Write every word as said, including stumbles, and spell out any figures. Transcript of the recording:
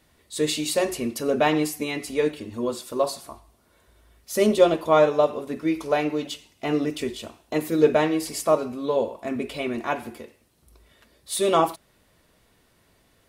So she sent him to Libanius the Antiochian, who was a philosopher. Saint John acquired a love of the Greek language and literature, and through Libanius he studied law and became an advocate. Soon after,